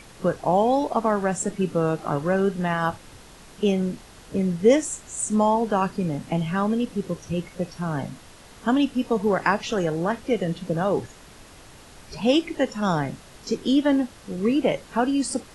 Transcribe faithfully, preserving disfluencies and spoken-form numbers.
put all of our recipe book, our roadmap in, in this small document, and how many people take the time? How many people who are actually elected and took an oath take the time to even read it? How do you support